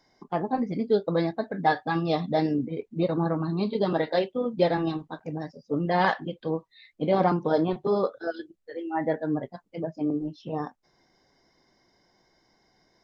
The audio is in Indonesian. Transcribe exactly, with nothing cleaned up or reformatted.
Karena kan di sini juga kebanyakan pendatang ya, dan di, di rumah-rumahnya juga mereka itu jarang yang pakai bahasa Sunda gitu. Jadi orang tuanya tuh eh, sering mengajarkan mereka pakai bahasa Indonesia.